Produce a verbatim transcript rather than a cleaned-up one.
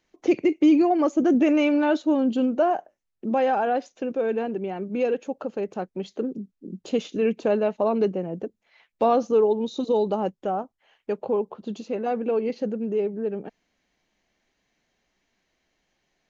Teknik bilgi olmasa da deneyimler sonucunda bayağı araştırıp öğrendim. Yani bir ara çok kafaya takmıştım. Çeşitli ritüeller falan da denedim. Bazıları olumsuz oldu hatta. Ya korkutucu şeyler bile o yaşadım diyebilirim.